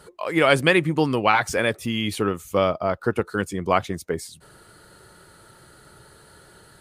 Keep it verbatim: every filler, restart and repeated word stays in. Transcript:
you know, as many people in the wax N F T sort of uh, uh, cryptocurrency and blockchain spaces